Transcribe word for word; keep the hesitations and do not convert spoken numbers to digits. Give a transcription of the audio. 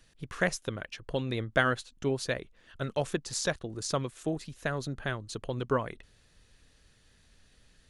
He pressed the match upon the embarrassed D'Orsay and offered to settle the sum of forty thousand pounds upon the bride.